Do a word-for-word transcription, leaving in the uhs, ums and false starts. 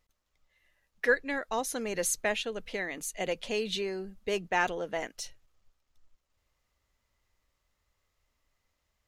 Gertner also made a special appearance at a Kaiju Big Battel event.